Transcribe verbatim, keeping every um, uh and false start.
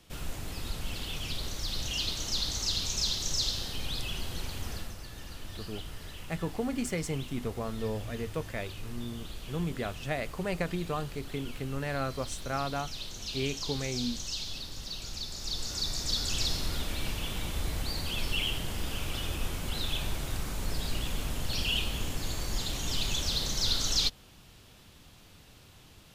Tu. Ecco, come ti sei sentito quando hai detto ok, mh, non mi piace, cioè come hai capito anche che, che non era la tua strada e come hai...